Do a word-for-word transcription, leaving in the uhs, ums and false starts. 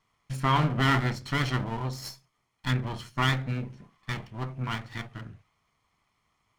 He found where his treasure was and was frightened at what might happen.